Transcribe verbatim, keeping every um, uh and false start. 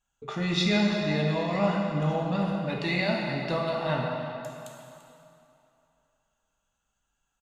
Lucrezia, Leonora, Norma, Medea, and Donna Anna.